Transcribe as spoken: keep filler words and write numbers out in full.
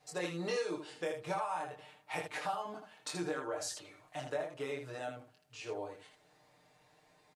They knew that God had come to their rescue, and that gave them joy.